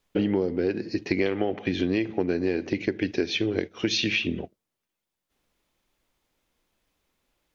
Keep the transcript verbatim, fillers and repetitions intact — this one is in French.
Ali Mohammed est également emprisonné et condamné à la décapitation et à crucifiement.